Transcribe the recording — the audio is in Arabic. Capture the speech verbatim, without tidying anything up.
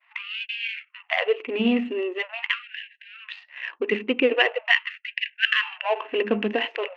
قابلت ناس من زمان أوي ما قابلتهمش، وتفتكر بقى تبدأ تفتكر بقى المواقف اللي كانت بتحصل